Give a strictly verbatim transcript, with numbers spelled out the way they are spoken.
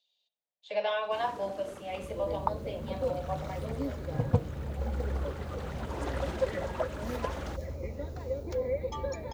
Chega a dar uma água na boca, assim, aí você bota uma manteiguinha, bota mais um pouco.